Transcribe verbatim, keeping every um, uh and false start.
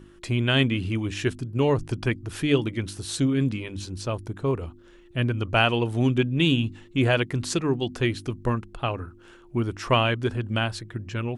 eighteen ninety, he was shifted north to take the field against the Sioux Indians in South Dakota, and in the Battle of Wounded Knee, he had a considerable taste of burnt powder with a tribe that had massacred General